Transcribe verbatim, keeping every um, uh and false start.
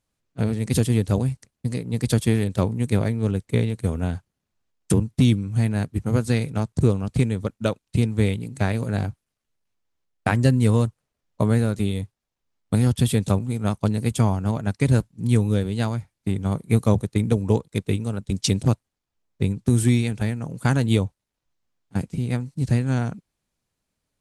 Ờ, những cái trò chơi truyền thống ấy, những cái những cái trò chơi truyền thống như kiểu anh vừa liệt kê, như kiểu là trốn tìm hay là bịt mắt bắt dê, nó thường nó thiên về vận động, thiên về những cái gọi là cá nhân nhiều hơn. Còn bây giờ thì mấy cái trò chơi truyền thống thì nó có những cái trò nó gọi là kết hợp nhiều người với nhau ấy, thì nó yêu cầu cái tính đồng đội, cái tính gọi là tính chiến thuật, tính tư duy, em thấy nó cũng khá là nhiều. Đấy, thì em như thấy là